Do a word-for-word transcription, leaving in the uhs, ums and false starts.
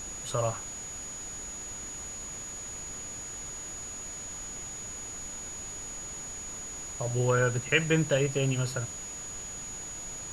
بصراحة. طب وبتحب انت ايه تاني مثلا؟